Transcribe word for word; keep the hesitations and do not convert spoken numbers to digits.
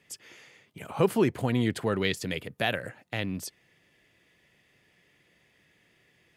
you know, hopefully pointing you toward ways to make it better. And